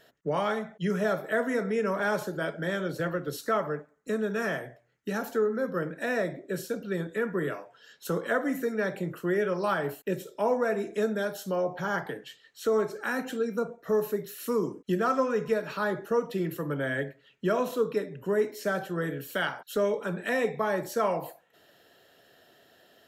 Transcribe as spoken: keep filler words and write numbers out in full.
Why? You have every amino acid that man has ever discovered in an egg. You have to remember, an egg is simply an embryo. So everything that can create a life, it's already in that small package. So it's actually the perfect food. You not only get high protein from an egg, you also get great saturated fat. So an egg by itself